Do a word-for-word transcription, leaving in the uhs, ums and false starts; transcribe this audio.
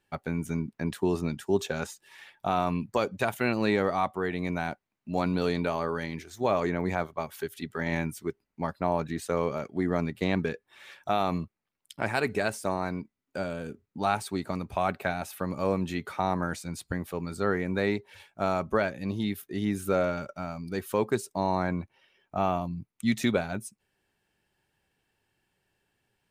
weapons and, and tools in the tool chest, um, but definitely are operating in that one million dollars range as well. You know, we have about fifty brands with Marknology, so uh, we run the gambit. Um, I had a guest on uh, last week on the podcast from O M G Commerce in Springfield, Missouri, and they, uh, Brett, and he, he's the, uh, um, they focus on um, YouTube ads.